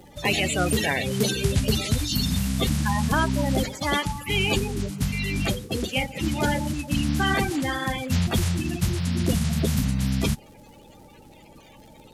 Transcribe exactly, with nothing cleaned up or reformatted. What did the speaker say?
I guess I'll start. I hop in a taxi, get to one five nine.